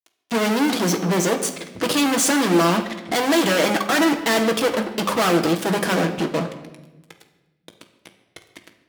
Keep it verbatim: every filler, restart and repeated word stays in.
He renewed his visits, became a son-in-law, and later an ardent advocate of equality for the colored people.